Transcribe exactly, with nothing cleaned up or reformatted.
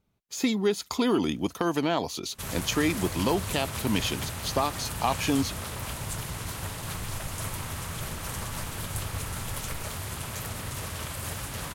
See risk clearly with Curve Analysis and trade with low-cap commissions, stocks, options.